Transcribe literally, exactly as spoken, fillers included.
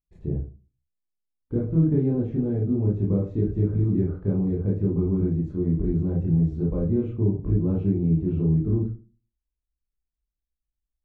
Как только я начинаю думать обо всех тех людях, кому я хотел бы выразить свою признательность за поддержку, предложение и тяжелый труд,